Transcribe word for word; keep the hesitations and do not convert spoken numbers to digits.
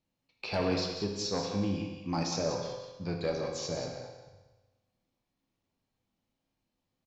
Carries bits of me, myself, the desert said.